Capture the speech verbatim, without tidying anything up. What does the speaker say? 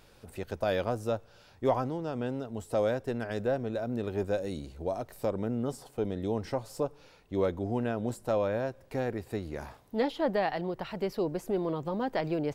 في قطاع غزة يعانون من مستويات انعدام الأمن الغذائي، وأكثر من نصف مليون شخص يواجهون مستويات كارثية. ناشد المتحدث باسم منظمة اليونيسف